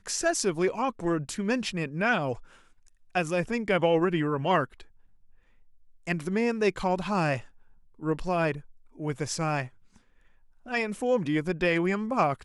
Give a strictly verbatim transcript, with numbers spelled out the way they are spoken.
excessively awkward to mention it now, as I think I've already remarked. And the man they called High replied with a sigh, I informed you the day we embarked.